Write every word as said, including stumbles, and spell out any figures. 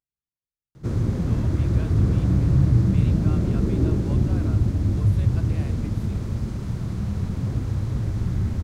ਦੋ ਬੀਘਾ ਜ਼ਮੀਨ ਵਿੱਚ ਮੇਰੀ ਕਾਮਯਾਬੀ ਦਾ ਬਹੁਤਾ ਰਾਜ਼ ਉਸੇ ਅਧਿਐਨ ਵਿੱਚ ਸੀ।